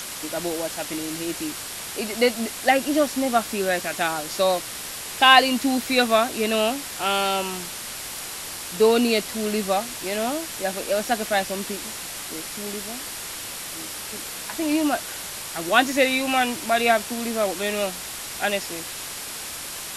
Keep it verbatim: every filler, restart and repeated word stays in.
about what's happening in Haiti. It, it, like, it just never feel right at all. So, call in two favor, you know. Um, donate two liver, you know. You have to, you have to sacrifice some things. Two liver. I think human. I want to say the human body have two liver, but you know, honestly.